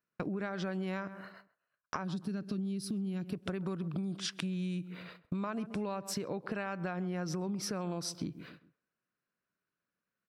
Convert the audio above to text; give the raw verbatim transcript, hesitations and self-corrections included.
urážania a že teda to nie sú nejaké preborníčky, manipulácie, okrádania, zlomyselnosti.